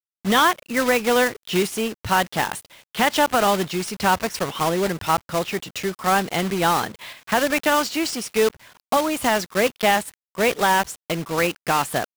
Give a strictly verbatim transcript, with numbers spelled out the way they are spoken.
not your regular Juicy podcast. Catch up on all the juicy topics from Hollywood and pop culture to true crime and beyond. Heather McDonald's Juicy Scoop always has great guests, great laughs, and great gossip.